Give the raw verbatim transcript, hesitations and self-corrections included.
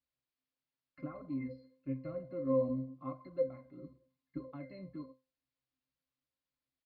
Claudius returned to Rome after the battle to attend to